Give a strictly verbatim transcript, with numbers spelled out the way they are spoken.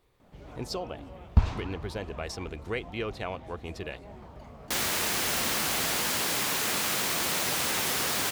and Solvay, written and presented by some of the great V O talent working today.